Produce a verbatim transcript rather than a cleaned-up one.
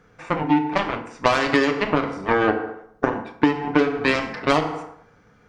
die Tannenzweige immer so und binden den Kranz